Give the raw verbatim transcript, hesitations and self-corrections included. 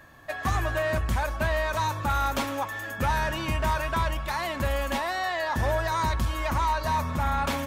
ਘੁੰਮਦੇ ਫਿਰਦੇ ਰਾਤਾਂ ਨੂੰ ਵੈਰੀ ਡਰ ਡਰ ਕਹਿੰਦੇ ਨੇ ਹੋਇਆ ਕੀ ਹਾਲਾਤਾਂ ਨੂੰ।